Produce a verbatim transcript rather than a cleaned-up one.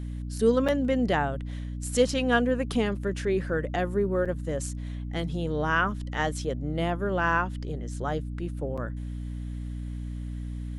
Suleiman bin Daud, sitting under the camphor tree, heard every word of this, and he laughed as he had never laughed in his life before.